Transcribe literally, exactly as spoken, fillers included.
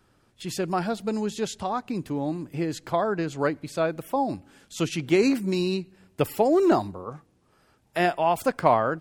She said, my husband was just talking to him. His card is right beside the phone. So she gave me the phone number off the card.